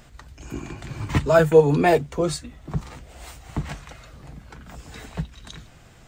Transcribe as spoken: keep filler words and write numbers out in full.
Life of a Mac, pussy.